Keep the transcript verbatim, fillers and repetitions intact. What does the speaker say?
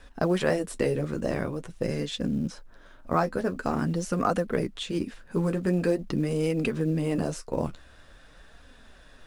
I wish I had stayed over there with the Phaeacians, or I could have gone to some other great chief who would have been good to me and given me an escort.